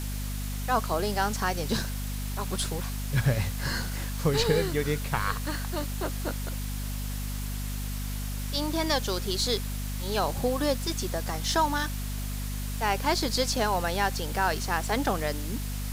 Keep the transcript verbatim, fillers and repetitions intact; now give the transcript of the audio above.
绕口令刚刚差一点就绕不出来。对，我觉得有点卡。今天的主题是：你有忽略自己的感受吗？在开始之前，我们要警告以下三种人。